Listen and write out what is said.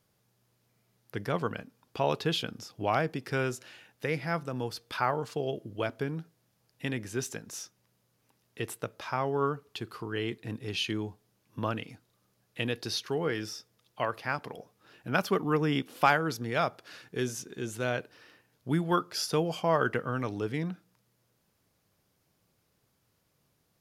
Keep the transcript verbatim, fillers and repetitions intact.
The government, politicians. Why? Because they have the most powerful weapon in existence. It's the power to create and issue money, and it destroys our capital. And that's what really fires me up is, is that we work so hard to earn a living,